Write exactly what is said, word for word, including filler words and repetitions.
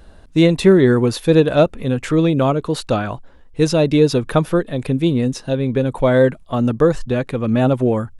The interior was fitted up in a truly nautical style, his ideas of comfort and convenience having been acquired on the berth deck of a man-of-war.